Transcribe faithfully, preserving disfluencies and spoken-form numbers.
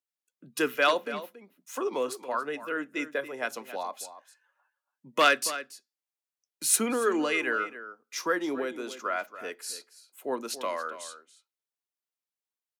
developing, developing for the most for part. I mean, part they definitely had some flops, flops. But, but sooner, sooner or later, later trading away those draft, draft picks, picks for the for Stars, the Stars